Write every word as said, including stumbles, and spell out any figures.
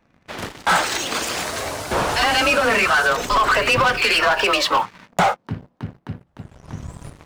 Enemigo derribado. Objetivo adquirido aquí mismo.